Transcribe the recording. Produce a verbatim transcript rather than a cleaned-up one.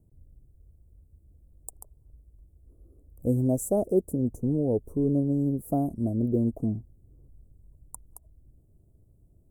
Nhennesa atuntum wɔ pono no nifa na ne benkum.